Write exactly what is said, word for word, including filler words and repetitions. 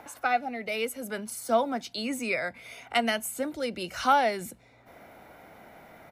last five hundred days has been so much easier. And that's simply because